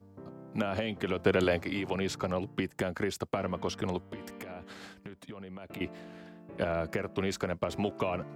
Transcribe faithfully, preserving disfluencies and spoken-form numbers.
nämä henkilöt edelleenkin. Iivo Niskanen on ollut pitkään, Krista Pärmäkoski on ollut pitkään, nyt Joni Mäki, ää, Kerttu Niskanen pääsi mukaan.